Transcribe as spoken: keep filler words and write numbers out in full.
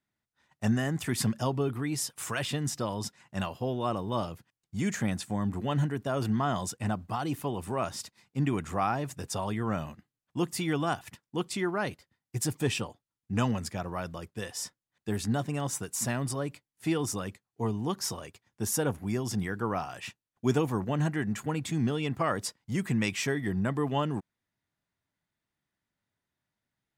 And then through some elbow grease, fresh installs, and a whole lot of love, you transformed one hundred thousand miles and a body full of rust into a drive that's all your own. Look to your left. Look to your right. It's official. No one's got a ride like this. There's nothing else that sounds like, feels like, or looks like the set of wheels in your garage. With over one hundred twenty-two million parts, you can make sure your number one